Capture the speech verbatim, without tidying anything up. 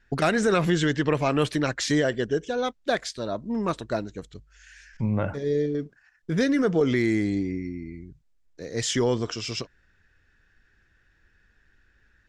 Που κανείς δεν αμφισβητεί προφανώς την αξία και τέτοια, αλλά εντάξει τώρα, μην μας το κάνεις κι αυτό. Ναι. Ε, δεν είμαι πολύ αισιόδοξος όσο...